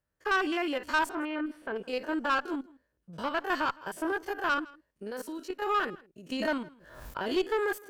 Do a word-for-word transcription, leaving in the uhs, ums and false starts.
कार्ये यथासमयं सङ्केतं दातुं भवतः असमर्थतां न सूचितवान् इतीदम् अधिकम् अस्ति।